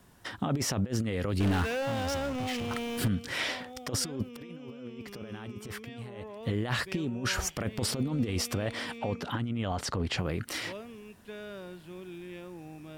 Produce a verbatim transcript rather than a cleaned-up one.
aby sa bez nej rodina nezaobišla. Hm. To sú tri novely, ktoré nájdete v knihe Ľahký muž v predposlednom dejstve od Aniny Lackovičovej.